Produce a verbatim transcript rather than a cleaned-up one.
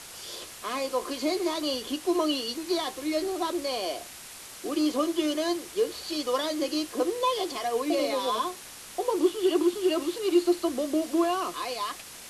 아이고 그 세상에 귓구멍이 인지야 뚫려서 갑네. 우리 손주는 역시 노란색이 겁나게 잘 어울려요. 어머, 어머 무슨 소리야 무슨 소리야 무슨 일 있었어? 뭐 뭐 뭐야? 아야